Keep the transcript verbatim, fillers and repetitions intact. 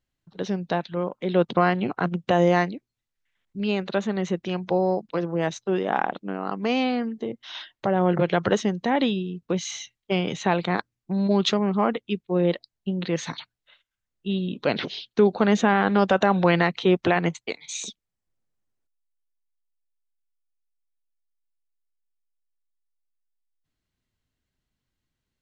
presentarlo el otro año, a mitad de año. Mientras en ese tiempo, pues voy a estudiar nuevamente para volverla a presentar y pues que salga mucho mejor y poder ingresar. Y bueno, tú con esa nota tan buena, ¿qué planes tienes?